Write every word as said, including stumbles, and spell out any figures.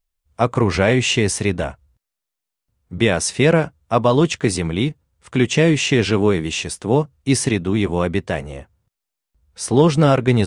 Окружающая среда. Биосфера – оболочка Земли, включающая живое вещество и среду его обитания. Сложно организованная